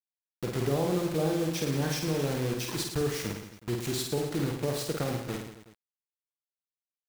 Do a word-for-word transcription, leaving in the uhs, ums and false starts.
The predominant language and national language is Persian, which is spoken across the country.